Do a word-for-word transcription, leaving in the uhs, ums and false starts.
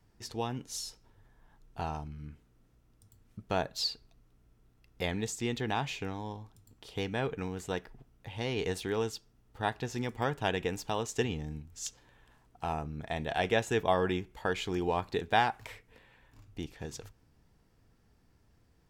least once. Um, but Amnesty International came out and was like, hey, Israel is practicing apartheid against Palestinians. Um, and I guess they've already partially walked it back because of